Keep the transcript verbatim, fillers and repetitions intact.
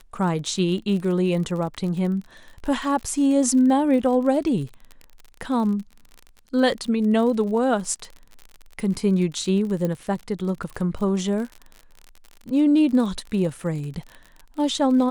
cried she, eagerly interrupting him. "Perhaps he is married already. Come, let me know the worst," continued she with an affected look of composure. "You need not be afraid. I shall not